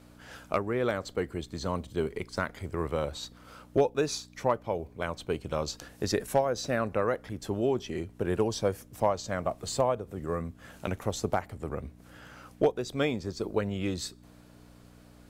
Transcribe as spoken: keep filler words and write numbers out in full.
A rear loudspeaker is designed to do exactly the reverse. What this tripole loudspeaker does is it fires sound directly towards you, but it also fires sound up the side of the room and across the back of the room. What this means is that when you use